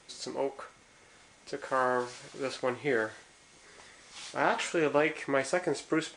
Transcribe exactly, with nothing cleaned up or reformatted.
some oak to carve this one here. I actually like my second spruce